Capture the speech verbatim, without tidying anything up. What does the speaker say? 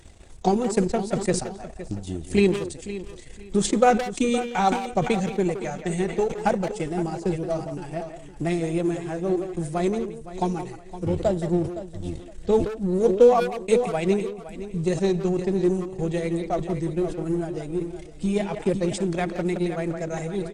Common symptom सबके साथ है फ्ली इन्फेक्शन। दूसरी बात कि आप पपी घर पे लेके आते हैं तो हर बच्चे ने माँ से जुड़ा होना है, नए एरिया में है तो वाइनिंग कॉमन है, रोता जरूर। तो वो तो अब एक वाइनिंग जैसे दो तीन दिन हो जाएंगे तो आपको देखने में समझ में आ जाएगी कि ये आपकी अटेंशन ग्रैब करने के लिए वाइन कर रहा है